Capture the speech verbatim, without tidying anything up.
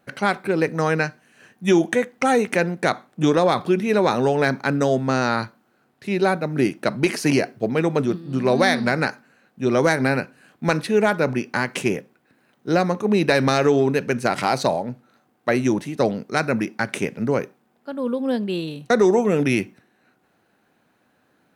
คลาดเคลื่อนเล็กน้อยนะอยู่ใกล้ๆกันกับอยู่ระหว่างพื้นที่ระหว่างโรงแรมอโนมาที่ลาดดำริกับบิ๊กซีอ่ะผมไม่รู้มันอยู่อยู่ละแวกนั้นอ่ะอยู่ละแวกนั้นอ่ะมันชื่อลาดดำริอาร์เคดแล้วมันก็มีไดมารูเนี่ยเป็นสาขาสองไปอยู่ที่ตรงลาดดำริอาร์เคดนั้นด้วยก็ดูรุ่งเรืองดีก็ดูรุ่งเรืองดี